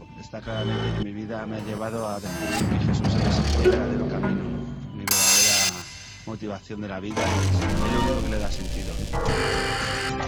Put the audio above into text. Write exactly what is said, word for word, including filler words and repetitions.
Está claramente que mi vida me ha llevado a descubrir que Jesús es el verdadero camino, mi verdadera motivación de la vida, es el único que le da sentido.